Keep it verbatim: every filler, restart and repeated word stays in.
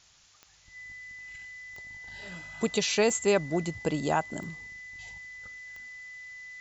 путешествие будет приятным